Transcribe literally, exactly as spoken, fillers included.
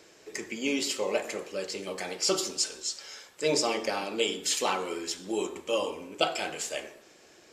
It could be used for electroplating organic substances, things like uh, leaves, flowers, wood, bone, that kind of thing.